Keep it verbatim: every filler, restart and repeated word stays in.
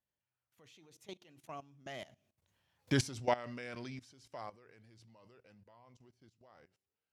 for she was taken from man. This is why a man leaves his father and his mother and bonds with his wife,